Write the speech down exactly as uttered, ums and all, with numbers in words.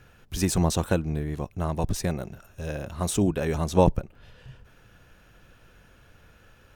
Precis som han sa själv nu när han var på scenen. Eh, hans ord är ju hans vapen.